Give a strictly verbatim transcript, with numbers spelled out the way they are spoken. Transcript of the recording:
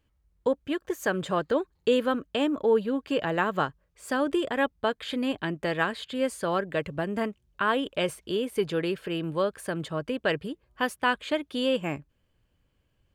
उपयुक्त समझौतों एवं एम ओ यू के अलावा सऊदी अरब पक्ष ने अंतर्राष्ट्रीय सौर गठबंधन आई एस ए से जुड़े फ़्रेमवर्क समझौते पर भी हस्ताक्षर किए हैं।